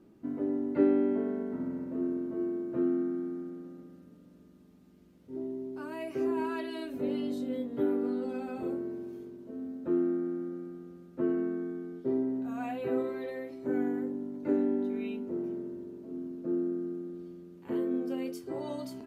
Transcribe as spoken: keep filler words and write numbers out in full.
told